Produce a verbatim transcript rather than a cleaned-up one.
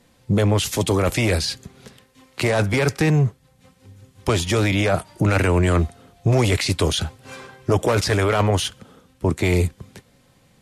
vemos fotografías que advierten, pues yo diría, una reunión muy exitosa, lo cual celebramos porque